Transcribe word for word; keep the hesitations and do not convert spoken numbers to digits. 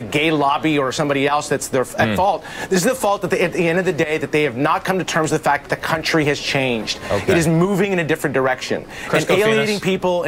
gay lobby or somebody else that's their mm. at fault. This is the fault that they, at the end of the day that they have not come to terms with the fact that the country has changed. Okay. It is moving in a different direction. Chris and alienating people